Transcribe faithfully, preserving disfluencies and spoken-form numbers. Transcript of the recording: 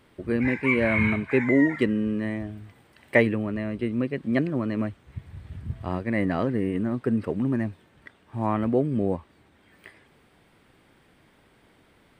cái mấy cái cái bú trên cây luôn anh em, trên mấy cái nhánh luôn anh em ơi. Ờ, cái này nở thì nó kinh khủng lắm anh em, hoa nó bốn mùa.